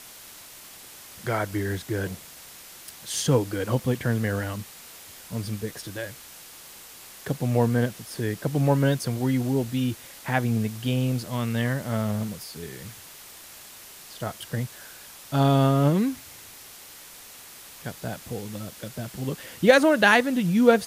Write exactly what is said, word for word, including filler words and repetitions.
God, beer is good. So good. Hopefully it turns me around on some Vicks today. A couple more minutes. Let's see. A couple more minutes and we will be having the games on there. Um, let's see. Stop screen. Um, got that pulled up. Got that pulled up. You guys want to dive into U F